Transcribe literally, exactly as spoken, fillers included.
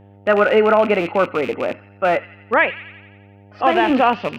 that would it would all get incorporated with. But right. Spending, oh, that's awesome.